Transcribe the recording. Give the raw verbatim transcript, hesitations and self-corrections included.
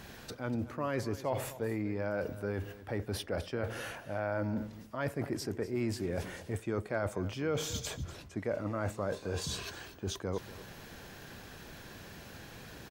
and prise it off the, uh, the paper stretcher. Um, I think it's a bit easier if you're careful just to get a knife like this, just go